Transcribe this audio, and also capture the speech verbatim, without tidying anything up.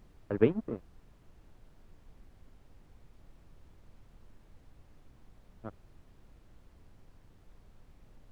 ¿Al veinte?